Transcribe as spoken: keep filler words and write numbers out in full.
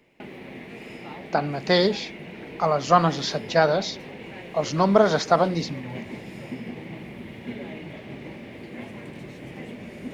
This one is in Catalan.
Tanmateix, a les zones assetjades, els nombres estaven disminuint.